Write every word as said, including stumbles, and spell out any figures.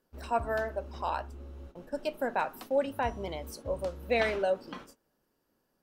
cover the pot and cook it for about forty-five minutes over very low heat.